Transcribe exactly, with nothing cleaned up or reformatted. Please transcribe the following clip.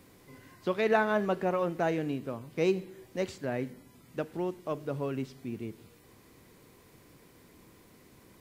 So, kailangan magkaroon tayo nito. Okay? Next slide. The fruit of the Holy Spirit.